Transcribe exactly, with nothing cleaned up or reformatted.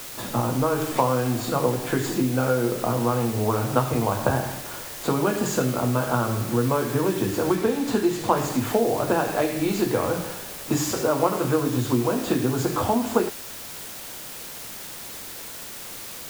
Uh, no phones, no electricity, no uh, running water, nothing like that. So we went to some um, um, remote villages, and we've been to this place before. About eight years ago, this, uh, one of the villages we went to, there was a conflict